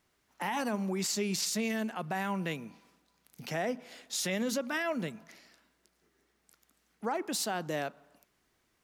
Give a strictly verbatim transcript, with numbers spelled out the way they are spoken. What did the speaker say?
Adam, we see sin abounding. Okay? Sin is abounding. Right beside that,